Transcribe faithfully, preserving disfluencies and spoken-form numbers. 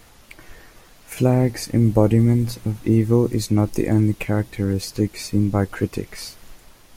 Flagg's embodiment of evil is not the only characteristic seen by critics.